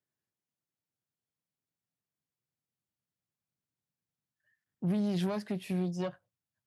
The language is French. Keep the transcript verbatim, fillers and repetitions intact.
Oui, je vois ce que tu veux dire.